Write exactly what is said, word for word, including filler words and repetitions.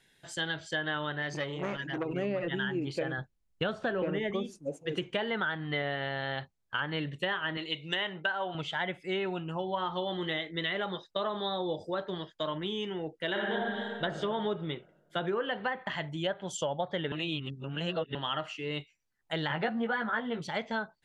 سنة في سنة وأنا زي ما الأغنية أنا من يوم ما الأغنية كان عندي دي كانت سنة. يا اسطى الأغنية كانت دي قصة أساسا. بتتكلم عن آه، عن البتاع، عن الإدمان بقى ومش عارف إيه، وإن هو هو من ع- من عيلة محترمة وإخواته محترمين والكلام ده، بس هو مدمن. فبيقول لك بقى التحديات والصعوبات اللي بيواجهها وما أعرفش إيه. اللي عجبني بقى يا معلم ساعتها